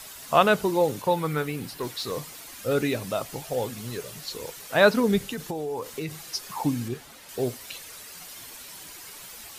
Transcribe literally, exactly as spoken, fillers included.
Han är på gång, kommer med vinst också. Örjan där på Hagmyren. Så nej, jag tror mycket på ett sju och